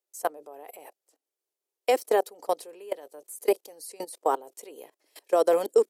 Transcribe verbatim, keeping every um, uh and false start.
Sam är bara ett. Efter att hon kontrollerat att strecken syns på alla tre radar hon upp